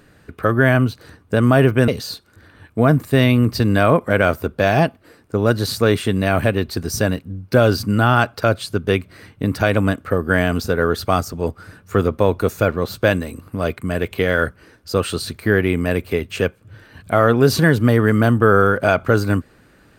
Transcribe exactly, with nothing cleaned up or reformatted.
programs that might have been the case. One thing to note right off the bat, the legislation now headed to the Senate does not touch the big entitlement programs that are responsible for the bulk of federal spending, like Medicare, Social Security, Medicaid, CHIP. Our listeners may remember uh, President